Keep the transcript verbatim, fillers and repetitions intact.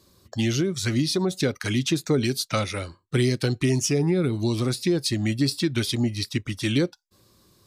ниже в зависимости от количества лет стажа. При этом пенсионеры в возрасте от семидесяти до семидесяти пяти лет